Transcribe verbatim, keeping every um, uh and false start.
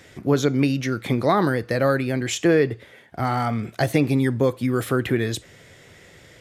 was a major conglomerate that already understood. Um, I think in your book, you refer to it as